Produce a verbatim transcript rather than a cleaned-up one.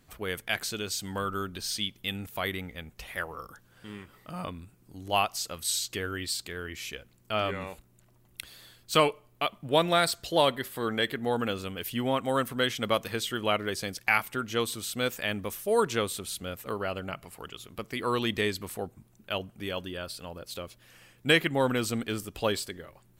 way of exodus, murder, deceit, infighting, and terror. Mm. Um, lots of scary, scary shit. Um, yeah. So, uh, one last plug for Naked Mormonism. If you want more information about the history of Latter-day Saints after Joseph Smith and before Joseph Smith, or rather not before Joseph, but the early days before L- the L D S and all that stuff, Naked Mormonism is the place to go.